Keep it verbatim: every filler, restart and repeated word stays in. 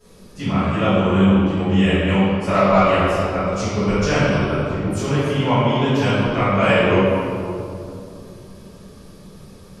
Stimati di lavoro nell'ultimo biennio sarà pari al settantacinque per cento della retribuzione fino a millecentottanta euro.